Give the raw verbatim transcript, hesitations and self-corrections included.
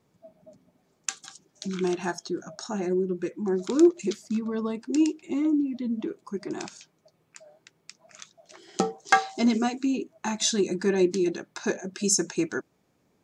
You might have to apply a little bit more glue if you were like me and you didn't do it quick enough. And it might be actually a good idea to put a piece of paper